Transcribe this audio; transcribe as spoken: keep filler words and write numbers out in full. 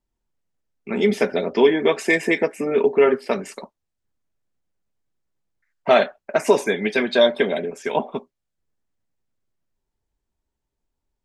ユミさんってなんかどういう学生生活送られてたんですか？はい。あ、そうですね。めちゃめちゃ興味ありますよ。